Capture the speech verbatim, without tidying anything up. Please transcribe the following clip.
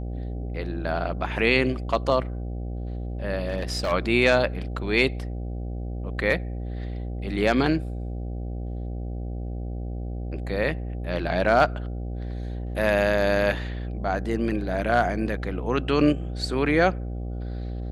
البحرين، قطر، آه، السعودية، الكويت، اوكي، اليمن، اوكي، العراق، آه بعدين من العراق عندك الأردن، سوريا،